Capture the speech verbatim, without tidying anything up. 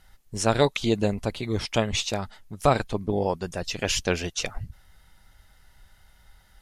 "Za rok jeden takiego szczęścia warto było oddać resztę życia."